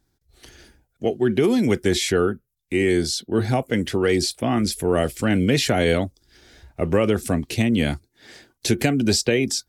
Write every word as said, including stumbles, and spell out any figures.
What we're doing with this shirt is we're helping to raise funds for our friend Mishael, a brother from Kenya, to come to the States